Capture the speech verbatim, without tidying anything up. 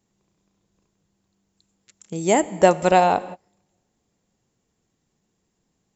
яд добра